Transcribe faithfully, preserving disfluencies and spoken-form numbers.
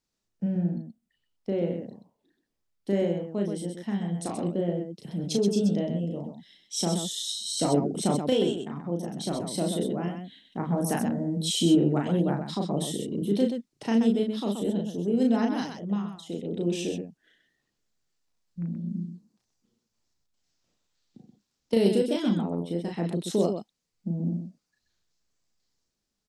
嗯，对。对，或者是看找一个很就近的那种小小小贝，然后咱们小小水湾，然后咱们去玩一玩，泡泡水。我觉得它那边泡水很舒服，因为暖暖的嘛，水流都是。嗯，对，就这样吧，我觉得还不错。嗯。